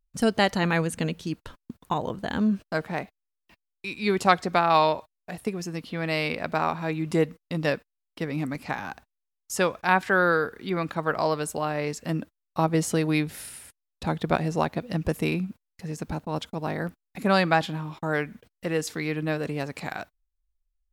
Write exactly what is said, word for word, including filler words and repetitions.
So at that time, I was going to keep all of them. Okay. You talked about, I think it was in the Q and A, about how you did end up giving him a cat. So after you uncovered all of his lies, and obviously we've talked about his lack of empathy because he's a pathological liar, I can only imagine how hard it is for you to know that he has a cat.